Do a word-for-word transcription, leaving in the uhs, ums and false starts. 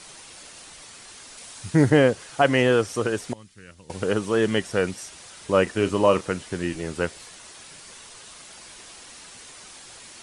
I mean, it's it's Montreal. It's, it makes sense. Like, there's a lot of French Canadians there.